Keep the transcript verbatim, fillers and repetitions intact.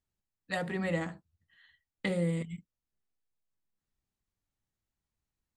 La primera. eh,